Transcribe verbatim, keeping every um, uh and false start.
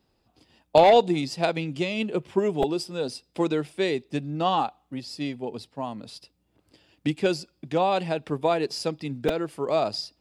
All these, having gained approval, listen to this, for their faith, did not receive what was promised, because God had provided something better for us,